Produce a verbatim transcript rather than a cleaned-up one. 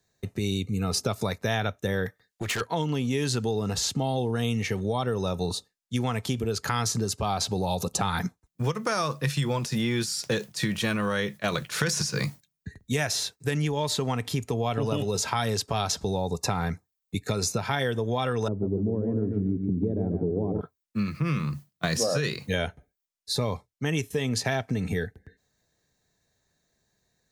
It'd be, you know, stuff like that up there, which are only usable in a small range of water levels. You want to keep it as constant as possible all the time. What about if you want to use it to generate electricity? Yes, then you also want to keep the water mm-hmm. level as high as possible all the time, because the higher the water level, the more energy you can get out of the water. Mm-hmm. I right. see. Yeah. So many things happening here.